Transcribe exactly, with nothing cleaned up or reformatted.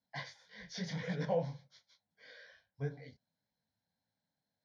ชื่อจะเป็นลม มึงไอ้